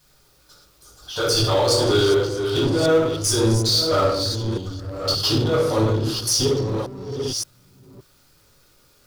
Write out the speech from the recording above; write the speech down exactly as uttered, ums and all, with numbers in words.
Stellt sich raus, diese Kinder sind äh, die Kinder von Infizierten.